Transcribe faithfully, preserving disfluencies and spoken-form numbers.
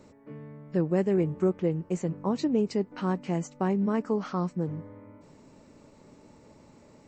The Weather in Brooklyn is an automated podcast by Michael Hoffman.